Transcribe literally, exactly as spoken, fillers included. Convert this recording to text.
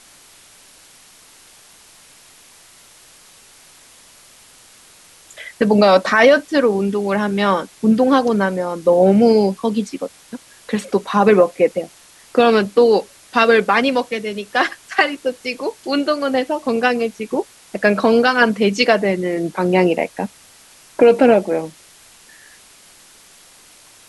근데 뭔가 다이어트로 운동을 하면, 운동하고 나면 너무 허기지거든요. 그래서 또 밥을 먹게 돼요. 그러면 또 밥을 많이 먹게 되니까 살이 또 찌고, 운동은 해서 건강해지고, 약간 건강한 돼지가 되는 방향이랄까? 그렇더라고요.